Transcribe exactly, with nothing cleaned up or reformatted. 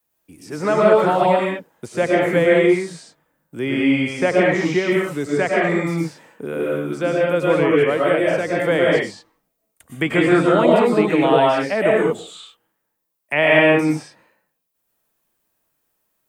Isn't that what they're calling it? The second phase, the second shift, the second, uh, that, that's what it is, right? Yeah, second phase. Because they're going to legalize edibles. And